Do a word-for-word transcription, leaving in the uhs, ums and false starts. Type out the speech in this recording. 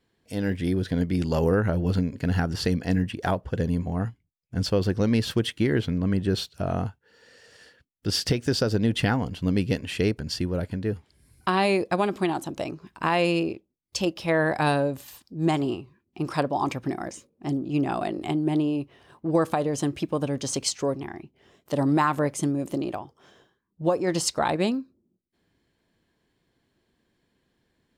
energy was going to be lower. I wasn't going to have the same energy output anymore. And so I was like, let me switch gears and let me just, uh, let's take this as a new challenge. Let me get in shape and see what I can do. I, I want to point out something. I take care of many incredible entrepreneurs and, you know, and, and many warfighters and people that are just extraordinary, that are mavericks and move the needle. What you're describing